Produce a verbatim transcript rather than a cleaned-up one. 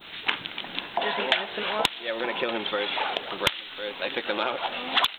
Is he innocent one? Yeah, we're gonna kill him first. We're him first. I picked him out.